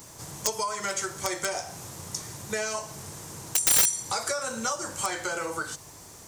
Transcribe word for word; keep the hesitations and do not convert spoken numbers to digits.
a volumetric pipette. Now, I've got another pipette over here.